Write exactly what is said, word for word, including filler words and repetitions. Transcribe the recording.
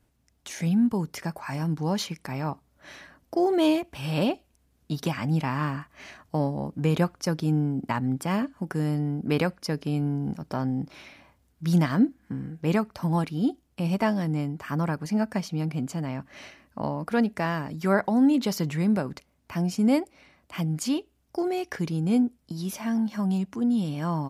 dreamboat가 과연 무엇일까요? 꿈의 배? 이게 아니라 어, 매력적인 남자 혹은 매력적인 어떤 미남, 음, 매력 덩어리에 해당하는 단어라고 생각하시면 괜찮아요. 어, 그러니까 you're only just a dreamboat. 당신은 단지 꿈에 그리는 이상형일 뿐이에요.